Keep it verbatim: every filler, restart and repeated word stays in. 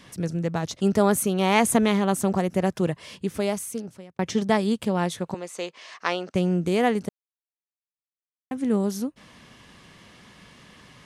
esse mesmo debate. Então, assim, é essa a minha relação com a literatura. E foi assim, foi a partir daí que eu acho que eu comecei a entender a literatura. Maravilhoso.